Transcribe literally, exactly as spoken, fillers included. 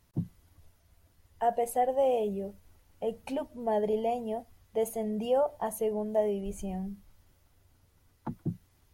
A pesar de ello, el club madrileño descendió a Segunda División.